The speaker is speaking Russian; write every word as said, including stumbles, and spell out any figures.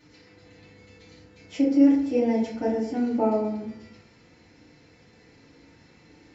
Четвертиночка Розенбаум.